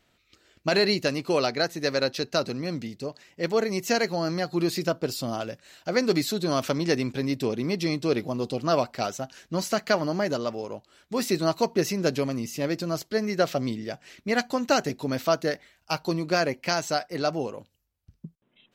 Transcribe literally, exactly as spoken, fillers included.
Maria Rita, Nicola, grazie di aver accettato il mio invito e vorrei iniziare con una mia curiosità personale. Avendo vissuto in una famiglia di imprenditori, i miei genitori quando tornavo a casa non staccavano mai dal lavoro. Voi siete una coppia sin da giovanissimi, avete una splendida famiglia. Mi raccontate come fate a coniugare casa e lavoro?